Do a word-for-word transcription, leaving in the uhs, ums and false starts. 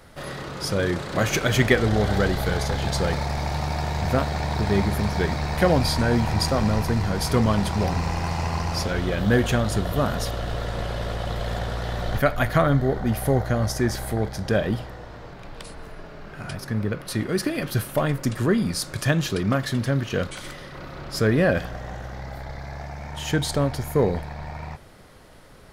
So I, sh I should get the water ready first, I should say. That would be a good thing to do. Come on, snow, you can start melting. Oh, it's still minus one. So yeah, no chance of that. In fact, I can't remember what the forecast is for today. Uh, it's going to get up to... Oh, it's going to get up to five degrees, potentially, maximum temperature. So yeah, should start to thaw.